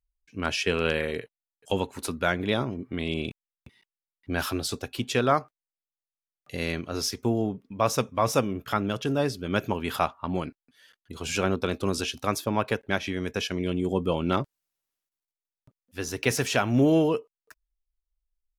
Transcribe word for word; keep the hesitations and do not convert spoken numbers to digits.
מאשר רוב הקבוצות באנגליה, מהכנסות הקיט שלה. אז הסיפור, ברסה, ברסה מבחינת מרצ'נדייז באמת מרוויחה המון. אני חושב שראינו את הנתון הזה של טרנספר מרקט, מאה שבעים ותשעה מיליון יורו בעונה, וזה כסף שאמור